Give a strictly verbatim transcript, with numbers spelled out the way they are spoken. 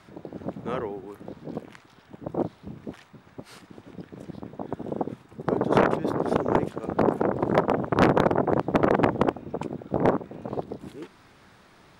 норовы. Это, соответственно, сама река.